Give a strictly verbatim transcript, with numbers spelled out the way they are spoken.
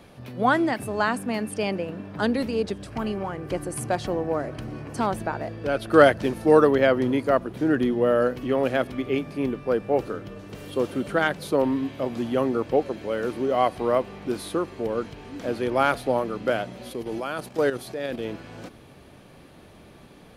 One that's the last man standing under the age of twenty-one gets a special award. Tell us about it. That's correct. In Florida, we have a unique opportunity where you only have to be eighteen to play poker. So to attract some of the younger poker players, we offer up this surfboard as a last longer bet. So the last player standing